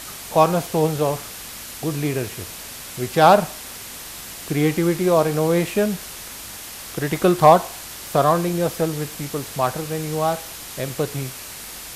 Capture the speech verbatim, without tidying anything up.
cornerstones of good leadership, which are creativity or innovation, critical thought, surrounding yourself with people smarter than you are, empathy,